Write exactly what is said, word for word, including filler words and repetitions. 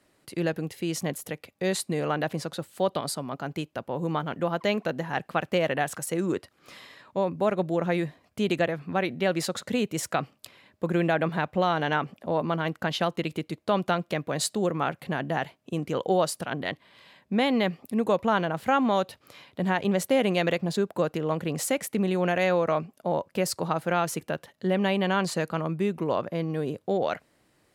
yle punkt fi snedstreck Östnyland. Där finns också foton som man kan titta på hur man då har tänkt att det här kvarteret där ska se ut. Och Borgåbor har ju tidigare varit delvis också kritiska på grund av de här planerna. Och man har inte kanske alltid riktigt tyckt om tanken på en stor marknad där in till Åstranden. Men nu går planerna framåt. Den här investeringen beräknas uppgå till omkring sextio miljoner euro och Kesko har för avsikt att lämna in en ansökan om bygglov ännu i år.